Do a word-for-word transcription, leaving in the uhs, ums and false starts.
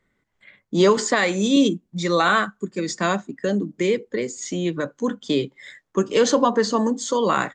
E eu saí de lá porque eu estava ficando depressiva. Por quê? Porque eu sou uma pessoa muito solar.